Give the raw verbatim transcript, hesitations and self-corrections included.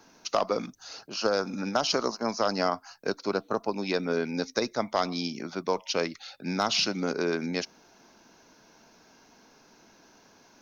sztabem, że nasze rozwiązania, które proponujemy w tej kampanii wyborczej naszym mieszkańcom,